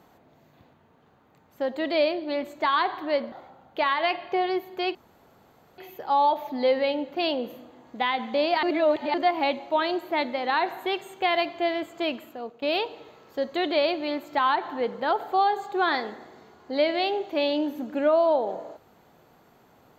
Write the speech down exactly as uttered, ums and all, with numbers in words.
So today we will start with characteristics of living things. That day I wrote the head points that there are six characteristics. Okay. So today we will start with the first one. Living things grow.